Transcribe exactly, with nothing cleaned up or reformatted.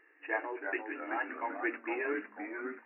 Channels between concrete piers.